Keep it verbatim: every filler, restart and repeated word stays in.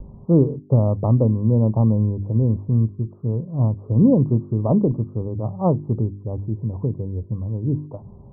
四的版本里面呢，他们也全面性支持啊、呃，全面支持、完整支持这个二次被挤压曲线的会诊，也是蛮有意思的。